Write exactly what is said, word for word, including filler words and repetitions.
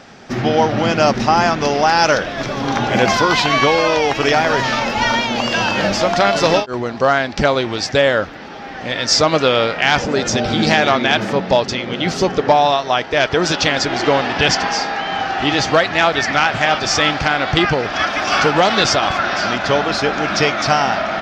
Moore went up high on the ladder, and it's first and goal for the Irish. And sometimes the whole when Brian Kelly was there, and some of the athletes that he had on that football team, when you flip the ball out like that, there was a chance it was going the distance. He just right now does not have the same kind of people to run this offense. And he told us it would take time.